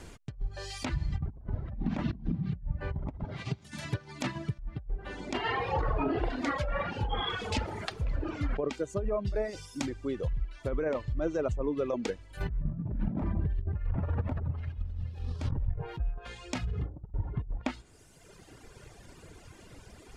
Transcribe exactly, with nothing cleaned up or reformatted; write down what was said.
Porque soy hombre y me cuido. Febrero, mes de la salud del hombre.